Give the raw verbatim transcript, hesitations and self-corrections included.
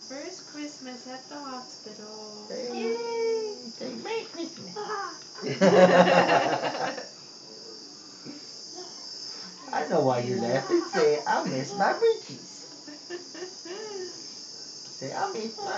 First Christmas at the hospital. Yay! Yay. Merry Christmas. I know why you're laughing. Say, I miss my britches. Say, I miss my